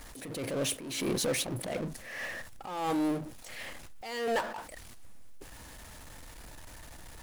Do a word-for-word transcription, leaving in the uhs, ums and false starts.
particular species or something. Um, and